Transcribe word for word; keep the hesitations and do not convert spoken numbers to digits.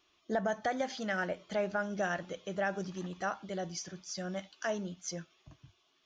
La battaglia finale tra i Vanguard e Drago Divinità della Distruzione ha inizio.